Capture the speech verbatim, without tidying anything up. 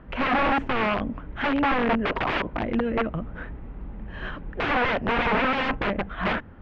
แค่ให้ซองให้เงินแล้วก็ออกไปเลยเหรอน่าแบบน่ารักไปนะคะ